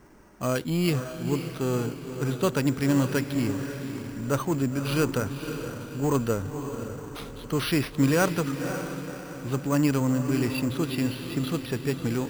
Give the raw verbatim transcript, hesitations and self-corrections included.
И вот результаты, они примерно такие. Доходы бюджета города сто шесть миллиардов, запланированы были семьсот пятьдесят пять миллионов,